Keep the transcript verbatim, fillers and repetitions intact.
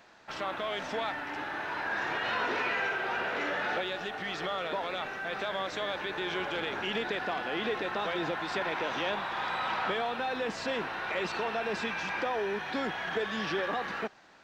Encore une fois. Là, il y a de l'épuisement. Bon. Voilà. Intervention rapide des juges de ligne. Il était temps. Là. Il était temps oui. que les officiels interviennent. Mais on a laissé... Est-ce qu'on a laissé du temps aux deux belligérants?